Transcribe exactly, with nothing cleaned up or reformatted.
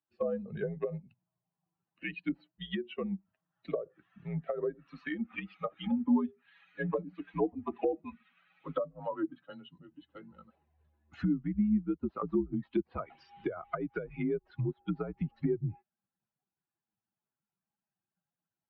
sein und irgendwann bricht es, wie jetzt schon teilweise zu sehen, bricht nach innen durch. Irgendwann ist der Knochen betroffen und dann haben wir wirklich keine Möglichkeit mehr. Für Willi wird es also höchste Zeit. Der Eiterherd muss beseitigt werden.